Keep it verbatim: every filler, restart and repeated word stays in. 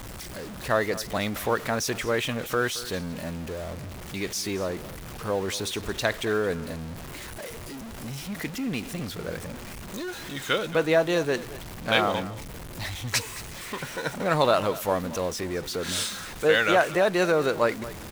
Kairi gets blamed for it kind of situation at first, and and um, you get to see like her older sister protect her, and, and you could do neat things with it, I think. Yeah, you could. But the idea that they um, won't. I'm gonna hold out hope for him until I see the episode. But Fair enough. Yeah, the idea though that like